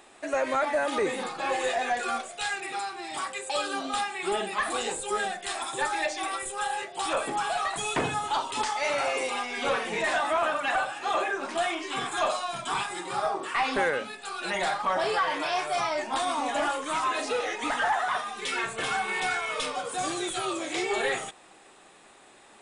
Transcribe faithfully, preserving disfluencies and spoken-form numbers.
Like my damn bitch. Sure. And they got carpet. Well, you got a nasty ass phone.